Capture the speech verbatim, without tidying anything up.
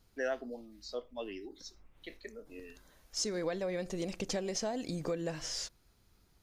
le da como un sabor como agridulce. ¿Qué, qué es lo que...? Sí, pues igual obviamente tienes que echarle sal y con las